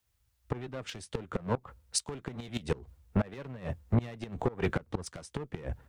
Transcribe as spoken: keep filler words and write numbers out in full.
Повидавший столько ног, сколько не видел, наверное, ни один коврик от плоскостопия